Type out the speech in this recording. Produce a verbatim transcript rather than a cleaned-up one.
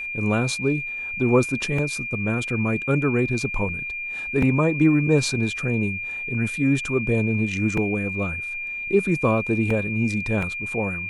And lastly, there was the chance that the master might underrate his opponent, that he might be remiss in his training and refuse to abandon his usual way of life, if he thought that he had an easy task before him.